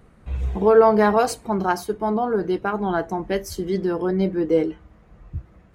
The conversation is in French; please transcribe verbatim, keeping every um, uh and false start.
Roland Garros prendra cependant le départ dans la tempête suivi de René Bedel.